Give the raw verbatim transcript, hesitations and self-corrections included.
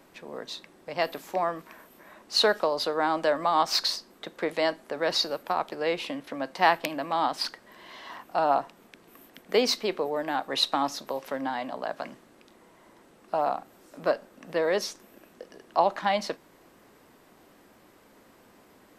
towards. They had to form circles around their mosques to prevent the rest of the population from attacking the mosque. Uh, these people were not responsible for nine eleven. Uh, but there is all kinds of